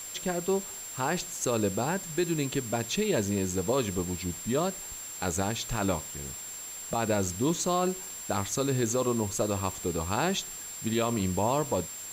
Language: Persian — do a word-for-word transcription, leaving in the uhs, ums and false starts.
کرد و هشت سال بعد بدون اینکه بچه‌ای از این ازدواج به وجود بیاد ازش طلاق گرفت. بعد از دو سال در سال هزار و نهصد و هفتاد و هشت ویلیام این بار با